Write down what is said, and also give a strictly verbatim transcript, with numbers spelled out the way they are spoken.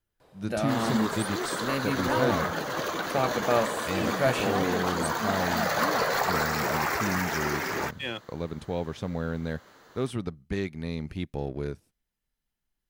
the um, two single digits maybe that we we'll have. Talk about and depression. High, you know, teens or yeah. eleven, twelve or somewhere in there. Those were the big name people with